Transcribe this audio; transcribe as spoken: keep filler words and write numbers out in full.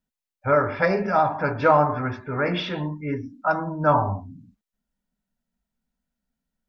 Her fate after John's restoration is unknown.